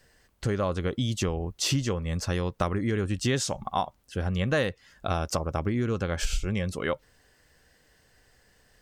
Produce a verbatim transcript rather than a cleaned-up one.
推到这个一九七九年才由 W 一二六去接手嘛，啊，所以它年代呃早了 W 一二六大概十年左右。